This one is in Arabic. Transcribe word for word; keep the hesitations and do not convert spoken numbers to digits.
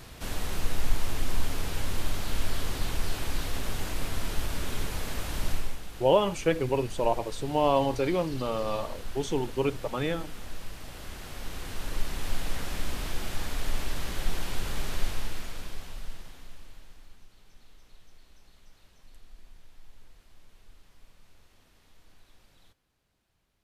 والله انا مش فاكر برضه بصراحه، بس هم هم تقريبا آه، وصلوا لدور الثمانيه.